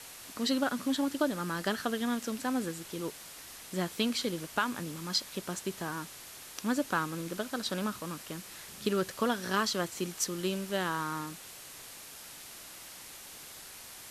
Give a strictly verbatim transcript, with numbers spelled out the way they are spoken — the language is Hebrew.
כמו שדיבר, כמו שאמרתי קודם, המעגל חברים המצומצם הזה, זה כאילו, זה ה-thing שלי, ופעם אני ממש חיפשתי את ה... מה זה פעם? אני מדברת על השנים האחרונות, כן? כאילו את כל הרעש והצלצולים וה...